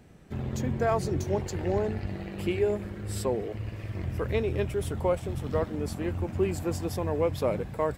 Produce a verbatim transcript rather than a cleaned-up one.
two thousand twenty-one Kia Soul. For any interest or questions regarding this vehicle, please visit us on our website at car